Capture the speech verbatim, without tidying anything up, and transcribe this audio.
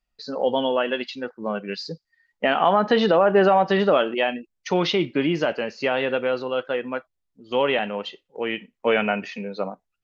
olan olaylar için de kullanabilirsin. Yani avantajı da var, dezavantajı da var. Yani çoğu şey gri zaten. Siyah ya da beyaz olarak ayırmak zor yani o, şey, o, o yönden düşündüğün zaman.